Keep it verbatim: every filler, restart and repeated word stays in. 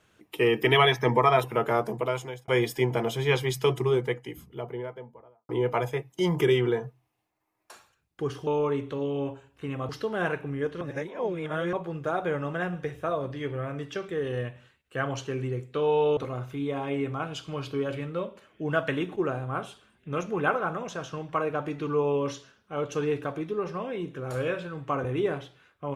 que tiene varias temporadas, pero cada temporada es una historia distinta. No sé si has visto True Detective, la primera temporada. A mí me parece increíble. Pues horror y todo cinema. Justo me la recomendó otro detalle, o mi mano me iba apuntada, pero no me la he empezado, tío. Pero me han dicho que, que, vamos, que el director, fotografía y demás, es como si estuvieras viendo una película, además. No es muy larga, ¿no? O sea, son un par de capítulos, a ocho o diez capítulos, ¿no? Y te la ves en un par de días. Vamos,